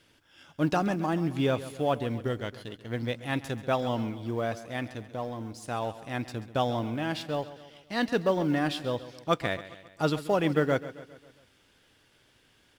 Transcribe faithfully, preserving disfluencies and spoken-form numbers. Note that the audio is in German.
Und damit meinen wir vor dem Bürgerkrieg. Wenn wir Antebellum U S, Antebellum South, Antebellum Nashville, Antebellum Nashville, okay, also vor dem Bürgerkrieg.